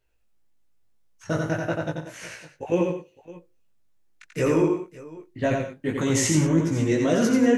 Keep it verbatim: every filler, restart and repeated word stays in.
Pô, eu já, já conheci muito mineiro, mas os mineiros